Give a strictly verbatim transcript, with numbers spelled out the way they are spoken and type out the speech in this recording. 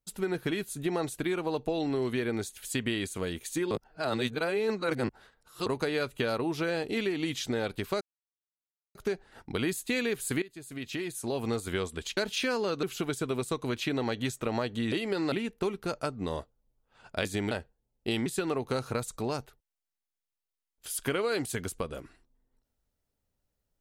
присутственных лиц демонстрировала полную уверенность в себе и своих силах, а на рукоятки оружия или личные артефакты блестели в свете свечей, словно звездочки. Торчало дожившегося до высокого чина магистра магии именно ли только одно, а земля, имеется на руках расклад. «Вскрываемся, господа!»